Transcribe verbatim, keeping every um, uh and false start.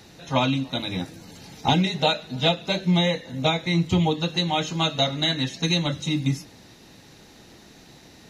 trawling कर गया आणि जब तक मैं दाके इंचो मुद्दत माशुमा दरने निश्तगे मर्ची